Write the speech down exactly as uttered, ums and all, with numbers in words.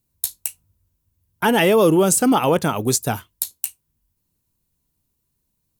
Ana yawan ruwan sama a watan Agusta.